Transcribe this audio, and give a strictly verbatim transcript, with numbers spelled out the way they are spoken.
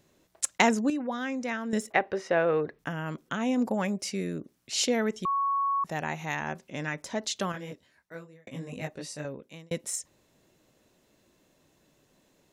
As we wind down this episode, um, I am going to share with you that I have, and I touched on it earlier in the episode, and it's